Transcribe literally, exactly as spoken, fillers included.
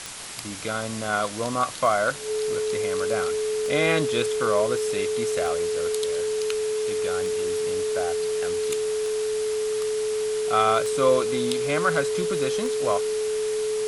the gun uh, will not fire with the hammer down. And just for all the safety sallies out there, the gun is in fact empty. Uh, so the hammer has two positions. Well,